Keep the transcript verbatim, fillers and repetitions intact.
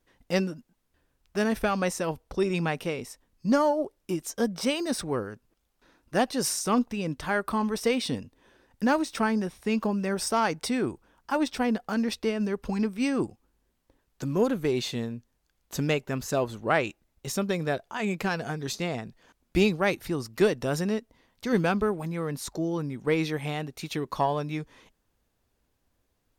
And then I found myself pleading my case. No, it's a Janus word. That just sunk the entire conversation. And I was trying to think on their side too. I was trying to understand their point of view. The motivation to make themselves right is something that I can kind of understand. Being right feels good, doesn't it? Do you remember when you were in school and you raise your hand, the teacher would call on you?